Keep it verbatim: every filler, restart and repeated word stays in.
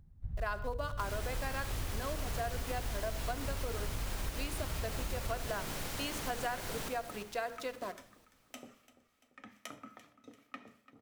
राघोबा आराबेकाराक णव हजार रुपया धाडप बंद करून द्विसप्तकीचे बदला तीस हजार रुपया फ्रीचार्ज चेर धाड.